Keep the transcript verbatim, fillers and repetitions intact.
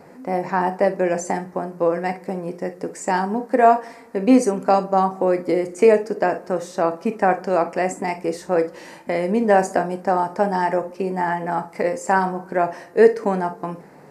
Tehát ebből a szempontból megkönnyítettük számukra. Bízunk abban, hogy céltudatosak, kitartóak lesznek, és hogy mindazt, amit a tanárok kínálnak számukra öt hónapon